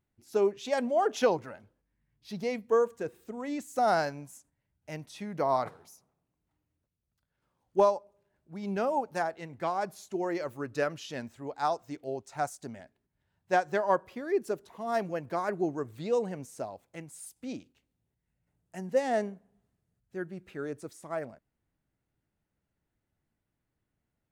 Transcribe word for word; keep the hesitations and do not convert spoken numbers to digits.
So she had more children. She gave birth to three sons and two daughters. Well, we know that in God's story of redemption throughout the Old Testament, that there are periods of time when God will reveal himself and speak. And then there'd be periods of silence.